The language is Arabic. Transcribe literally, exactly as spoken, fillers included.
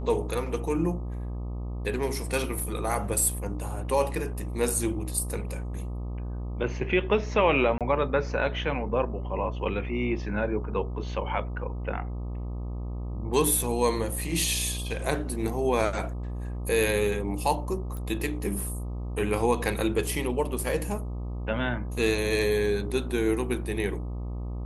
والكلام ده كله تقريبا ما شفتهاش غير في الالعاب بس، فانت هتقعد كده تتمزج وتستمتع بيه. بس في قصة ولا مجرد بس اكشن وضرب وخلاص، ولا في سيناريو كده وقصة وحبكة وبتاع؟ بص هو ما فيش قد ان هو آه، محقق ديتكتيف اللي هو كان الباتشينو برضو ساعتها، تمام. آه، ضد روبرت دينيرو.